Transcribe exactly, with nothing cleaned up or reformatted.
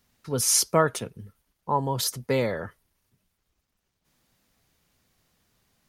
It was Spartan, almost bare.